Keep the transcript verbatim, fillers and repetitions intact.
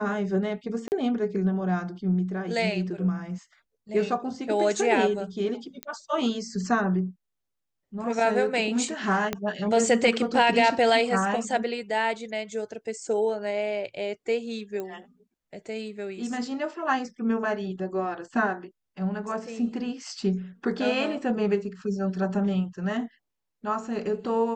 raiva, né? Porque você lembra daquele namorado que me traía e tudo Lembro, mais. Eu só lembro. consigo Eu pensar nele, odiava. que ele que me passou isso, sabe? Nossa, eu tô com muita Provavelmente. raiva. Ao Você mesmo ter tempo que que eu tô triste, eu pagar tô pela com raiva. irresponsabilidade, né, de outra pessoa, né? É terrível. É terrível E isso. imagina eu falar isso pro meu marido agora, sabe? É um negócio assim Sim. triste, porque ele Aham. também vai ter que fazer um tratamento, né? Nossa, eu tô